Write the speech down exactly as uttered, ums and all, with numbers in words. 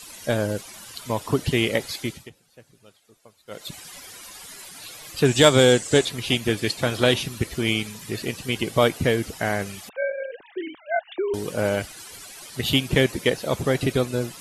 uh, more quickly execute a different set of logical constructs. So the Java virtual machine does this translation between this intermediate bytecode and uh, machine code that gets operated on the